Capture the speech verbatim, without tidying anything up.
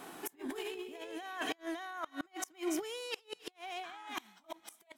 Makes me weak. Your love, your love makes me weak. Yeah. I hope